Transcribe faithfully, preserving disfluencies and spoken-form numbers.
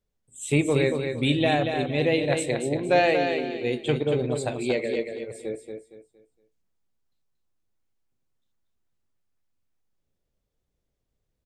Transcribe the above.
Sí, porque vi la primera y la segunda y de hecho creo que no sabía que había que verse.